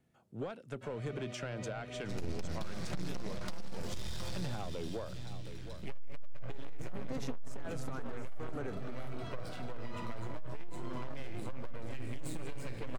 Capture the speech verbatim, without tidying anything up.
what the prohibited transaction rules are intended to accomplish, and how they work. В две тысячи satisfying the affirmative